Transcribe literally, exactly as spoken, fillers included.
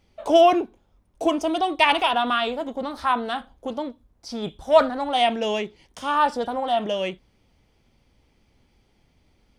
คุณคุณฉันไม่ต้องการหน้ากากอนามัยถ้าเกิดคุณต้องทำนะคุณต้องฉีดพ่นทั้งโรงแรมเลยฆ่าเชื้อทั้งโรงแรมเลย